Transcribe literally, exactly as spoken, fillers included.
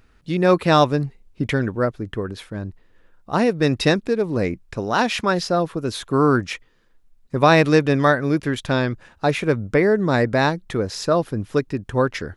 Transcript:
You know, Calvin, he turned abruptly toward his friend, I have been tempted of late to lash myself with a scourge. If I had lived in Martin Luther's time, I should have bared my back to a self-inflicted torture.